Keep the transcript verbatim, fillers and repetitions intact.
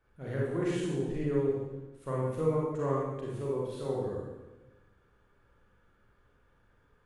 I have wished to appeal from Philip drunk to Philip sober.